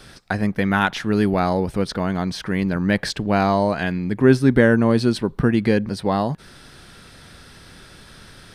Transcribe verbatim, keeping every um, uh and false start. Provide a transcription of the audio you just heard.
I think they match really well with what's going on screen. They're mixed well, and the grizzly bear noises were pretty good as well.